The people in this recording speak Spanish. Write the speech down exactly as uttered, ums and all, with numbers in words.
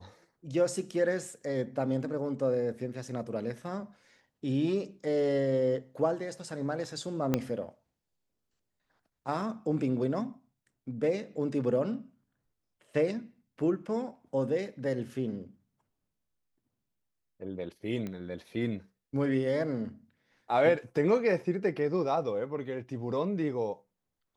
Yo, si quieres, eh, también te pregunto de ciencias y naturaleza. ¿Y eh, cuál de estos animales es un mamífero? A, un pingüino. B, un tiburón. C, pulpo o D, delfín. El delfín, el delfín. Muy bien. A ver, tengo que decirte que he dudado, ¿eh? Porque el tiburón, digo.